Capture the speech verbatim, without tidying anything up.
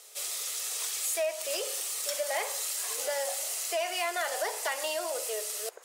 சேர்த்து இதில் இந்த தேவையான அளவு தண்ணியும் ஊற்றி வச்சுருவோம்.